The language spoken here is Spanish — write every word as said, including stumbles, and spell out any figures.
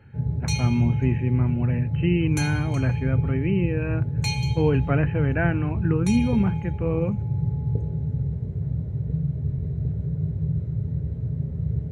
la famosísima muralla china, o la ciudad prohibida, o el Palacio de Verano. Lo digo más que todo